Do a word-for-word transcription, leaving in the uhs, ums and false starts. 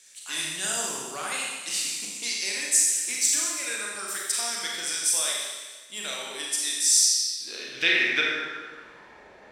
I know, right? And it's it's doing it at a perfect time because it's like, you know, it's it's they the